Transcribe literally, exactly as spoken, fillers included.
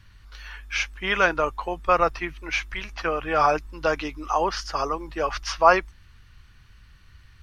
Spieler in der kooperativen Spieltheorie erhalten dagegen Auszahlungen, die auf zwei